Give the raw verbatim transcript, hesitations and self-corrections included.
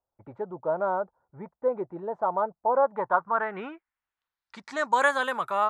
तिच्या दुकानांत विकतें घेतिल्लें सामान परत घेतात मरे न्ही? कितलें बरें जालें म्हाका.